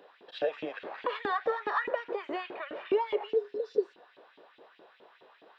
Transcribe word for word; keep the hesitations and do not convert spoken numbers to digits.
شايفين؟ احنا قطعنا أربع تذاكر، يعني بينا نص